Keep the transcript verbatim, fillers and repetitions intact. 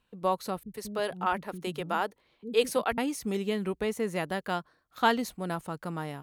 Box office پر آٹھ ہفتے کے بعد ایک سو اٹھائیس ملین روپے سے زیادہ کا خالص منافع کمایا۔